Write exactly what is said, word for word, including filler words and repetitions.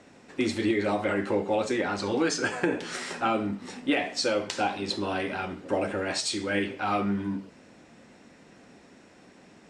These videos are very poor quality, as always. um, yeah, so that is my um, Bronica S two A. Um,